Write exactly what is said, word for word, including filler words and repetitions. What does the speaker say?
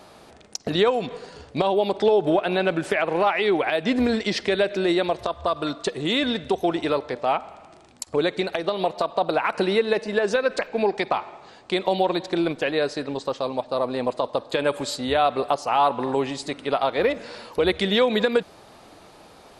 اليوم ما هو مطلوب هو أننا بالفعل نراعي عديد من الإشكالات اللي هي مرتبطة بالتأهيل للدخول إلى القطاع، ولكن أيضا مرتبطة بالعقلية التي لا زالت تحكم القطاع. كاين امور اللي تكلمت عليها السيد المستشار المحترم اللي مرتبطه بالتنافسيه، بالاسعار، باللوجيستيك الى اخره، ولكن اليوم اذا ما